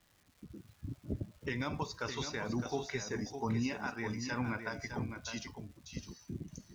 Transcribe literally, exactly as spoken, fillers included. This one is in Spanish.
En ambos casos se adujo que se disponía a realizar un ataque con cuchillo.